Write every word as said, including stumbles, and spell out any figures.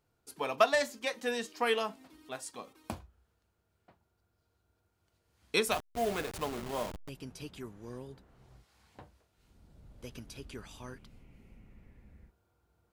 spoiler. But let's get to this trailer. Let's go. It's like four minutes long as well. They can take your world. They can take your heart.